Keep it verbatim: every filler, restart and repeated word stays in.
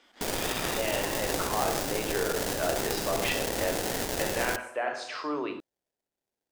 and, and cause major uh, dysfunction. And, and that's, that's truly